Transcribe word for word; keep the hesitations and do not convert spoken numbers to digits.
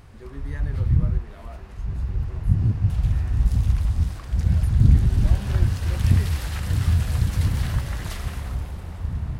Yo vivía en el Olivar de Miramar.